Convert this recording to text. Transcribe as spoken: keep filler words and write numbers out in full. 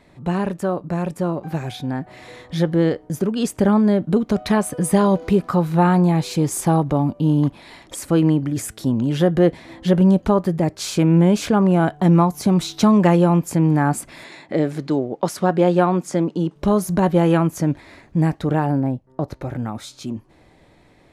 Bardzo, bardzo ważne, żeby z drugiej strony był to czas zaopiekowania się sobą i swoimi bliskimi, żeby, żeby nie poddać się myślom i emocjom ściągającym nas w dół, osłabiającym i pozbawiającym naturalnej odporności.